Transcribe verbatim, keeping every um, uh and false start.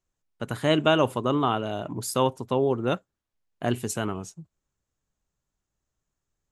فتخيل بقى لو فضلنا على مستوى التطور ده ألف سنة مثلا.